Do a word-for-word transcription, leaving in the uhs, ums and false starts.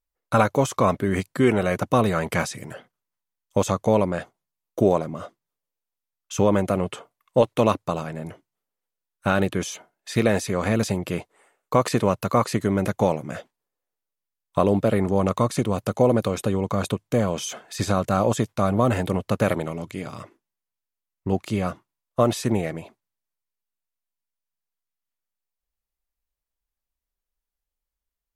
Älä koskaan pyyhi kyyneleitä paljain käsin. Osa kolme. Kuolema. Suomentanut Otto Lappalainen. Äänitys Silensio Helsinki kaksituhattakaksikymmentäkolme. Alunperin vuonna kaksituhattakolmetoista julkaistu teos sisältää osittain vanhentunutta terminologiaa. Lukija Anssi Niemi.